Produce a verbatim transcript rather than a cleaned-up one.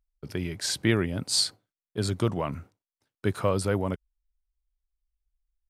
the experience is a good one, because they want to